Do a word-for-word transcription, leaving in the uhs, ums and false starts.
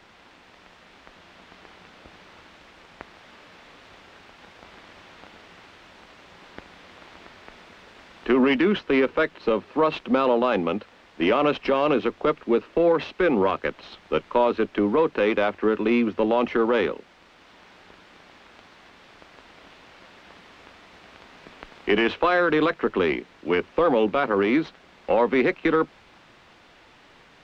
To reduce the effects of thrust malalignment, the Honest John is equipped with four spin rockets that cause it to rotate after it leaves the launcher rail. It is fired electrically with thermal batteries or vehicular